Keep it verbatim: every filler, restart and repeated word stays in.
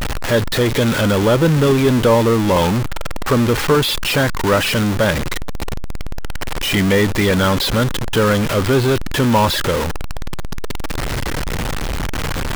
had taken an eleven million dollar loan from the First Czech Russian Bank. She made the announcement during a visit to Moscow.